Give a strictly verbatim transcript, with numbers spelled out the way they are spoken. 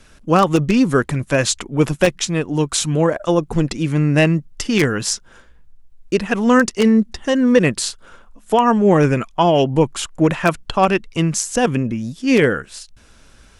while the beaver confessed with affectionate looks more eloquent even than tears. It had learnt in ten minutes far more than all books would have taught it in seventy years.